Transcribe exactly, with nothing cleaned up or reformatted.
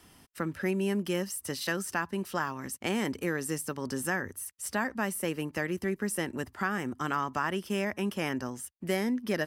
From premium gifts to show-stopping flowers and irresistible desserts, start by saving thirty-three percent with Prime on all body care and candles. Then get a